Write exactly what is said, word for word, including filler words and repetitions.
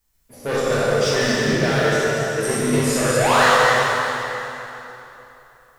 Of course, what I would share with you guys is if you get started